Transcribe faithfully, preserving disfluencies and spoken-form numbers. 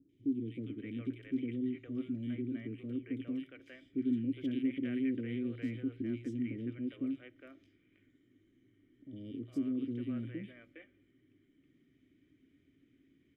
breakout breakout कह रहे हैं सिक्सटी डबल फाइव नाइन को ब्रेकआउट करता है तो नेक्स्ट टारगेट रहेगा वो रहेगा दोस्तों यहाँ पे थ्री सेवन डबल फाइव का और उसके बाद रहेगा यहाँ पे